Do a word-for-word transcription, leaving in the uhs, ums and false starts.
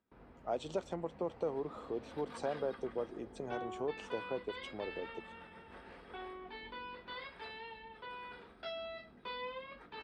Ажиллах температуртай хүрэх хөдөлгүүрт сайн байдаг бол эзэн харин шууд л давхиад явчихмаар байдаг.